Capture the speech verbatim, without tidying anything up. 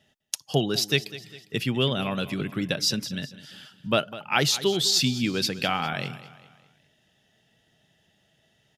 holistic, if you will. I don't know if you would agree with that sentiment, but I still see you as a guy